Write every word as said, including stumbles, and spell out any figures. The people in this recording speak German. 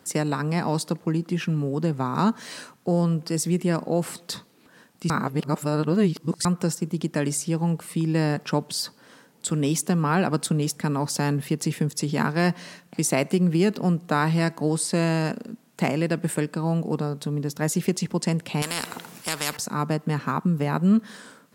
sehr lange aus der politischen Mode war. Und es wird ja oft gesagt, dass die Digitalisierung viele Jobs zunächst einmal, aber zunächst kann auch sein vierzig, fünfzig Jahre beseitigen wird und daher große Teile der Bevölkerung oder zumindest dreißig, vierzig Prozent keine Erwerbsarbeit mehr haben werden.